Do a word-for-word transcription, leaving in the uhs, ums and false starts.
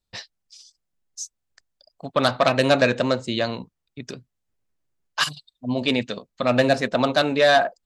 Aku pernah pernah dengar dari teman sih yang itu. Ah, mungkin itu. Pernah dengar sih teman kan dia